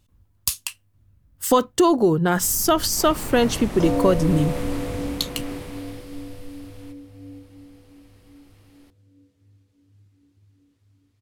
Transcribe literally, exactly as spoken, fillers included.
For Togo, na soft soft French people dey call the name.